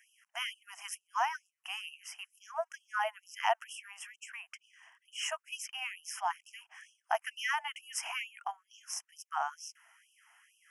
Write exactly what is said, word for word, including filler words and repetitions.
Then, with his violent gaze, he followed the line of his adversary's retreat, and shook his ears slightly, like a man at whose hair only a spitbuzz.